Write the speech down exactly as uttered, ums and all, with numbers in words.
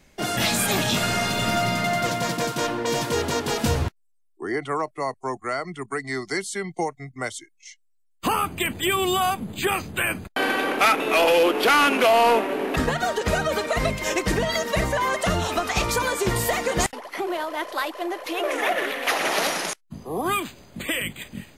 We interrupt our program to bring you this important message. Honk if you love justice! Uh-oh, Django! Kwibbel de kwibbel de kwik, ik wil niet meer fluiten, want ik zal eens iets zeggen. Well, that's life in the pig city. Roof pig!